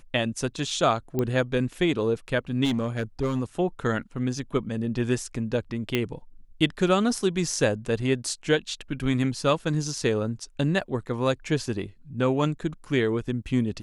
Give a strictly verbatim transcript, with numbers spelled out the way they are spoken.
and such a shock would have been fatal if Captain Nemo had thrown the full current from his equipment into this conducting cable. It could honestly be said that he had stretched between himself and his assailants a network of electricity no one could clear with impunity.